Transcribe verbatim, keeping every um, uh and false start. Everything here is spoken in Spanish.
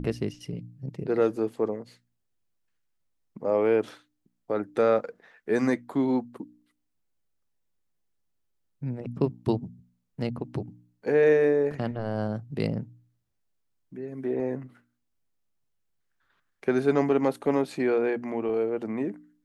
Que sí, sí, sí, De mentiras. las dos formas. A ver, falta N Q. Necupú, Necupú. Eh, Canadá, bien. bien, bien. ¿Cuál es el nombre más conocido de Muro de Berlín?